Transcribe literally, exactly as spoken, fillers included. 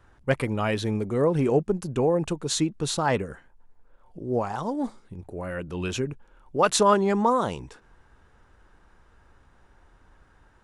Recognizing the girl, he opened the door and took a seat beside her. "Well," inquired the lizard, "what's on your mind?"